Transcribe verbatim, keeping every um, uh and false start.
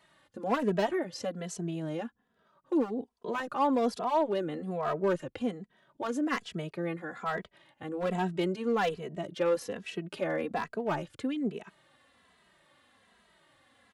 "The more the better," said Miss Amelia, who, like almost all women who are worth a pin, was a matchmaker in her heart, and would have been delighted that Joseph should carry back a wife to India.